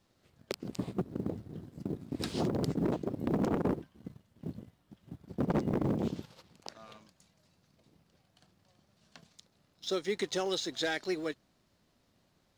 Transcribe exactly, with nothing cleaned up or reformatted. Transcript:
So if you could tell us exactly what